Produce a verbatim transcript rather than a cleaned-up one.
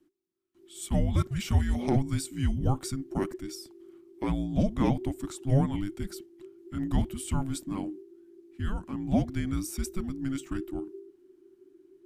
So let me show you how this view works in practice. I'll log out of Explore Analytics and go to ServiceNow. Here I'm logged in as System Administrator.